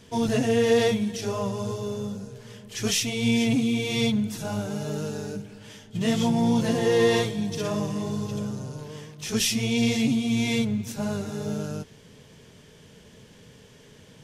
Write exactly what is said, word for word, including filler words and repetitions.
ای جان چو شیرین تر نموده ای جان چو شیرین تر